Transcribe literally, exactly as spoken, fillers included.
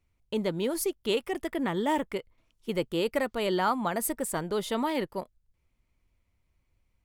இந்த மியூசிக் கேக்கறதுக்கு நல்லா இருக்கு. இத கேக்கறப்ப எல்லாம் மனசுக்கு சந்தோஷமா இருக்கும்.